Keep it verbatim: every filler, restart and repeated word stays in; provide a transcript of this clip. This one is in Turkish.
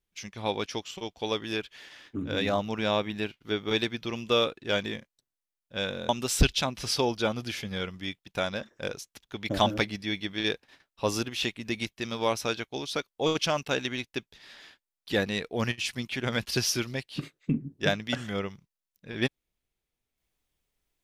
Çünkü hava çok soğuk olabilir, Hı e, hı. yağmur yağabilir ve böyle bir durumda yani e, tam da sırt çantası olacağını düşünüyorum büyük bir tane. E, tıpkı bir kampa gidiyor gibi hazır bir şekilde gittiğimi varsayacak olursak o çantayla birlikte yani on üç bin kilometre sürmek yani bilmiyorum. E,